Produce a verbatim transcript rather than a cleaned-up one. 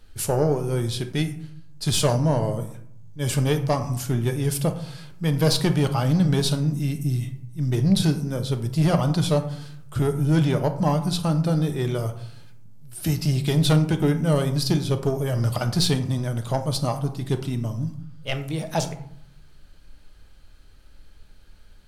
foråret og E C B til sommer, og Nationalbanken følger efter. Men hvad skal vi regne med sådan i, i, i mellemtiden? Altså vil de her renter så køre yderligere op markedsrenterne, eller vil de igen sådan begynde at indstille sig på, at jamen, rentesænkningerne kommer snart, og de kan blive mange? Jamen, vi, altså,